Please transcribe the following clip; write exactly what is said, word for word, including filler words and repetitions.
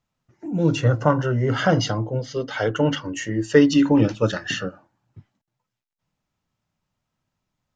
目前放置于汉翔公司台中厂区飞机公园做展示。